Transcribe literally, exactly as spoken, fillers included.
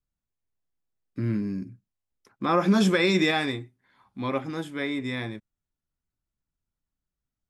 امم ما رحناش بعيد يعني. ما رحناش بعيد يعني.